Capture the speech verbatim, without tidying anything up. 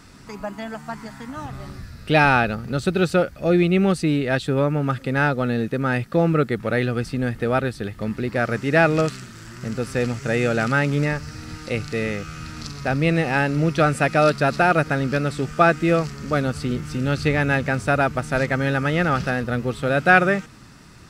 y mantener los patios en orden. Claro, nosotros hoy vinimos y ayudamos más que nada con el tema de escombro, que por ahí los vecinos de este barrio se les complica retirarlos, entonces hemos traído la máquina. Este, también han, muchos han sacado chatarra, están limpiando sus patios. Bueno, si, si no llegan a alcanzar a pasar el camión en la mañana, va a estar en el transcurso de la tarde.